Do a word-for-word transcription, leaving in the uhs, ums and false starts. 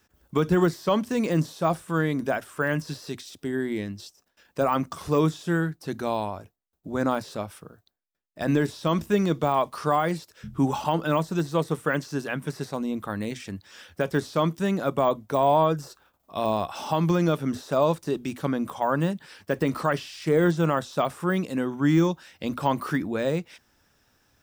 But there was something in suffering that Francis experienced that I'm closer to God when I suffer. And there's something about Christ who, hum- and also this is also Francis's emphasis on the incarnation, that there's something about God's uh, humbling of himself to become incarnate, that then Christ shares in our suffering in a real and concrete way.